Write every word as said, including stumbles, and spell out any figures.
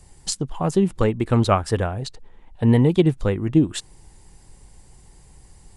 the positive plate becomes oxidized and the negative plate reduced.